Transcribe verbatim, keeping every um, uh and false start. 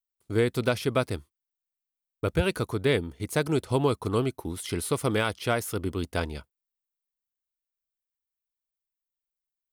ותודה שבאתם. בפרק הקודם הצגנו את הומו אקונומיקוס של סוף המאה ה-תשע עשרה בבריטניה.